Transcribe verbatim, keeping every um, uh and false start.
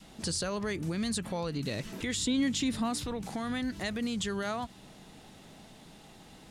to celebrate Women's Equality Day. Here's Senior Chief Hospital Corpsman Ebony Jarrell